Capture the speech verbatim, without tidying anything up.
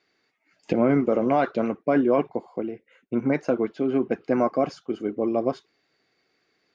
Tema ümber on alati olnud palju alkoholi ning Metsakutse usub, et tema karskus võib olla vast